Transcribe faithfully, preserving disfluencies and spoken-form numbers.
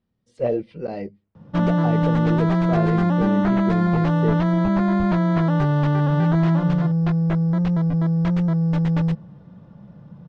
Shelf life. The item will expire in twenty twenty-six.